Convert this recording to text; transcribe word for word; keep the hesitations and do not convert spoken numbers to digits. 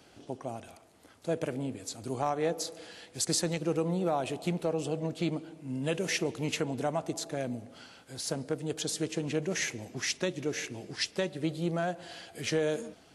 pokládá. To je první věc. A druhá věc, jestli se někdo domnívá, že tímto rozhodnutím nedošlo k ničemu dramatickému, jsem pevně přesvědčen, že došlo. Už teď došlo. Už teď vidíme, že